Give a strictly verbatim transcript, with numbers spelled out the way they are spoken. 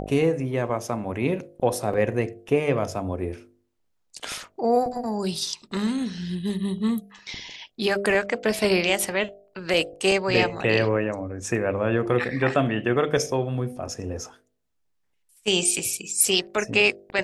¿Qué día vas a morir o saber de qué vas a morir? Uy, mm, yo creo que preferiría saber de qué voy a ¿De qué morir. voy a morir? Sí, ¿verdad? Yo creo que, yo también, yo creo que estuvo muy fácil esa. Sí, sí, sí, sí, Sí. porque, bueno,